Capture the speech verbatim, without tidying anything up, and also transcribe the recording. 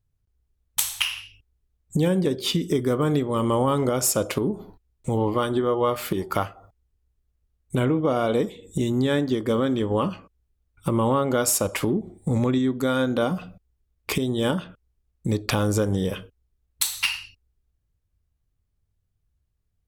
Nnyanja ki egabanibwa amawanga asatu mu buvanjuba bwa Afrika? Nalubaale y'ennyanja egabanibwa amawanga asatu omuli Uganda, Kenya ne Tanzania.